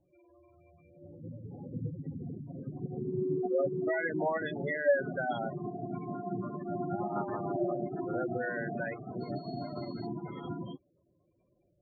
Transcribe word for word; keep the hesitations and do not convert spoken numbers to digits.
Friday morning here at uh, uh, November nineteenth.